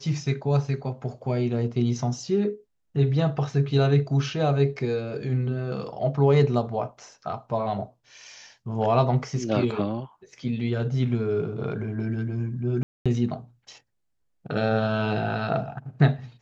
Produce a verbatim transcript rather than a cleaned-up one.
c'est quoi, c'est quoi, pourquoi il a été licencié? Eh bien, parce qu'il avait couché avec euh, une euh, employée de la boîte, apparemment. Voilà, donc c'est ce qui, D'accord. ce qu'il lui a dit le, le, le, le, le, le- le président. Euh,